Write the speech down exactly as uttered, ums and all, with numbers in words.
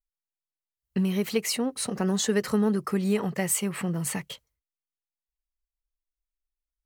Mes réflexions sont un enchevêtrement de colliers entassés au fond d'un sac.